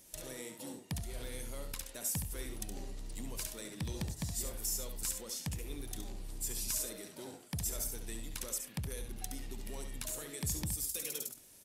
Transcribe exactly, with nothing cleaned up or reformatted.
Playing you, playing her, that's a fatal move. You must play to lose. Serve herself is what she came to do. Till she say it through. Test her, then you best prepared to beat the one you bring it to. So stay in the